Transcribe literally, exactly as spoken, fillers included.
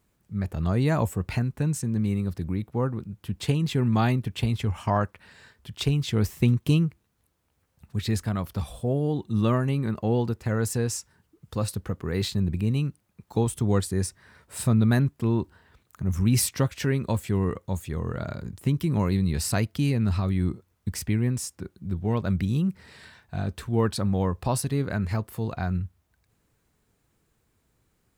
metanoia, of repentance in the meaning of the Greek word, to change your mind, to change your heart, to change your thinking, which is kind of the whole learning and all the terraces plus the preparation in the beginning goes towards this fundamental kind of restructuring of your of your uh, thinking, or even your psyche, and how you experience the, the world and being, uh, towards a more positive and helpful and